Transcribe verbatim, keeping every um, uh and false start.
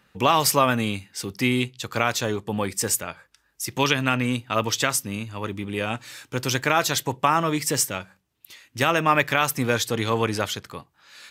Blahoslavení sú tí, čo kráčajú po mojich cestách. Si požehnaný alebo šťastný, hovorí Biblia, pretože kráčaš po Pánových cestách. Ďalej máme krásny verš, ktorý hovorí za všetko.